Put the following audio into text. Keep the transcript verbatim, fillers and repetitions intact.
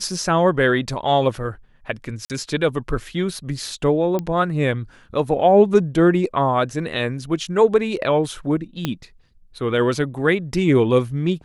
Sowerberry to Oliver had consisted of a profuse bestowal upon him of all the dirty odds and ends which nobody else would eat, so there was a great deal of meek